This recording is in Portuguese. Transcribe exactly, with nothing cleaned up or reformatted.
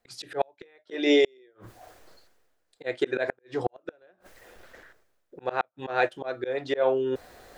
Stephen Hawking é aquele, é aquele da cadeira de roda, né? O Mahatma Gandhi é um